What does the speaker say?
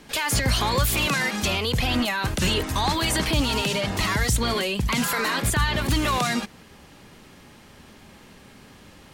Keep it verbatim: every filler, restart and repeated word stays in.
Caster Hall of Famer Danny Pena, the always opinionated Paris Lily, and from outside of the norm,